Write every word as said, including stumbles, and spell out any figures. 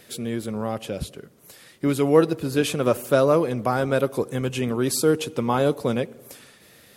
News in Rochester. He was awarded the position of a fellow in biomedical imaging research at the Mayo Clinic.